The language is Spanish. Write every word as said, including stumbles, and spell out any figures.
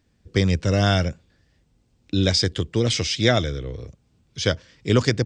penetrar las estructuras sociales de los... O sea, es lo que te